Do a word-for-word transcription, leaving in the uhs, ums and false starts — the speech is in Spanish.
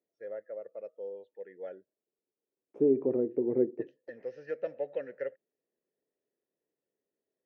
se va a acabar para todos por igual. Sí, correcto, correcto. Entonces yo tampoco creo